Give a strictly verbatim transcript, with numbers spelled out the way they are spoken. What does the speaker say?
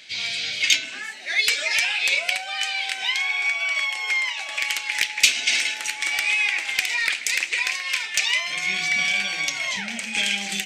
That gives Tyler a two thousand